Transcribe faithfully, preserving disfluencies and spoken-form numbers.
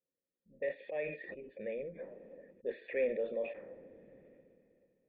Despite its name, the strain does not